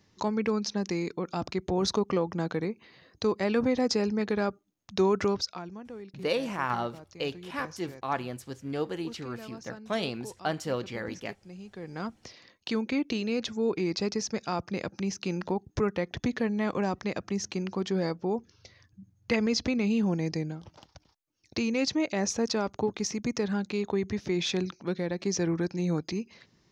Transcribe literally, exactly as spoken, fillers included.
Comedones ना दे और आपके पोर्स को क्लॉग ना करे, तो एलोवेरा जेल में अगर आप दो ड्रॉप्स आलमंड ऑयल की They have a captive audience with nobody to refute their claims until Jerry gets नहीं करना, क्योंकि टीनेज वो एज है जिसमें आपने अपनी स्किन को प्रोटेक्ट भी करना है और आपने अपनी स्किन को जो है वो डैमेज भी नहीं होने देना। टीनेज में एज सच आपको किसी भी तरह की कोई भी फेशियल वगैरह की ज़रूरत नहीं होती।